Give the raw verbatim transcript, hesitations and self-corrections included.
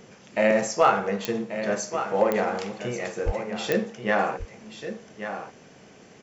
As what I mentioned as just before, yeah, I'm working as a technician. Yeah, technician. Yeah.